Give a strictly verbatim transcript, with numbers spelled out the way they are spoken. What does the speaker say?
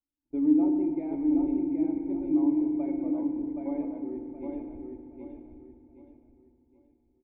The resulting gas can be mounted by product requires purification.